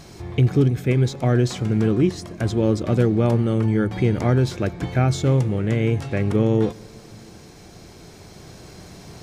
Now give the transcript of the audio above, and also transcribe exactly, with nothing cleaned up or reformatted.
including famous artists from the Middle East, as well as other well-known European artists like Picasso, Monet, Van Gogh,